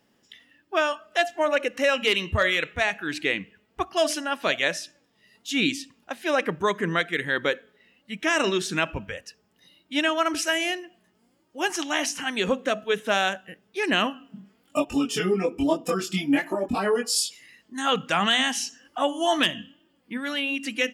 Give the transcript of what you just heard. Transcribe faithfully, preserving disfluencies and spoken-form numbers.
Well, that's more like a tailgating party at a Packers game, but close enough, I guess. Geez, I feel like a broken record here, but you gotta loosen up a bit. You know what I'm saying? When's the last time you hooked up with, uh, you know... a platoon of bloodthirsty necro-pirates? No, dumbass. A woman. You really need to get